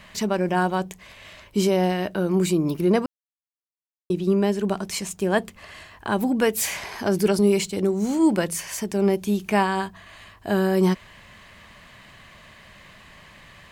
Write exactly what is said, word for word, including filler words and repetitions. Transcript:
třeba dodávat, že muži nikdy nebudou. Víme zhruba od šesti let. A vůbec, a zdůrazňuji ještě jednou, vůbec se to netýká uh, nějak